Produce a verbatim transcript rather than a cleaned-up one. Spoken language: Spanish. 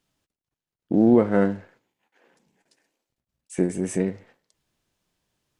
Uh, ajá. Sí, sí, sí.